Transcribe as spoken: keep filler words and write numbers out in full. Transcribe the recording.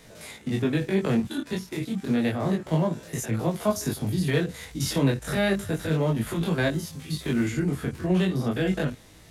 Il est développé par une toute petite équipe de manière indépendante et sa grande force c'est son visuel. Ici on est très très très loin du photoréalisme puisque le jeu nous fait plonger dans un véritable